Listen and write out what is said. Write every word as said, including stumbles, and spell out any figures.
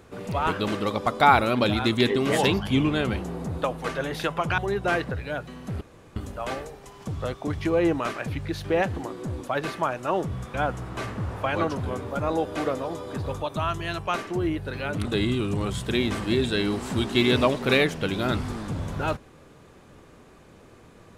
Pá. Pegamos droga pra caramba ali, devia ter uns cem quilos, né, velho? Então, fortaleceu pra comunidade, tá ligado? Então, então, curtiu aí, mano. Mas fica esperto, mano. Não faz isso mais, não, tá ligado? Não vai, não, não, não vai na loucura, não. Porque senão pode dar uma merda pra tu aí, tá ligado? E daí, umas três vezes aí eu fui queria dar um crédito, tá ligado? Não.